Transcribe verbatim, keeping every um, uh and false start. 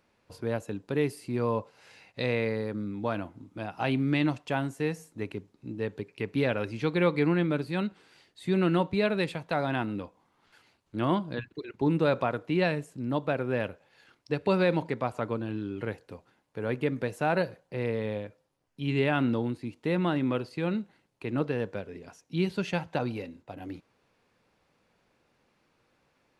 veas el precio, eh, bueno, hay menos chances de que, de que pierdas. Y yo creo que en una inversión, si uno no pierde, ya está ganando, ¿no? El, el punto de partida es no perder. Después vemos qué pasa con el resto, pero hay que empezar eh, ideando un sistema de inversión que no te dé pérdidas. Y eso ya está bien para mí.